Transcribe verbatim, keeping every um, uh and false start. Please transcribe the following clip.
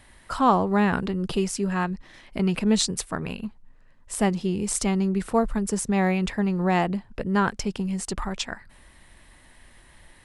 call round in case you have any commissions for me," said he, standing before Princess Mary and turning red, but not taking his departure.